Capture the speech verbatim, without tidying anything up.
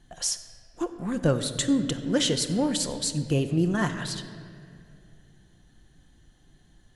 What were those two delicious morsels you gave me last?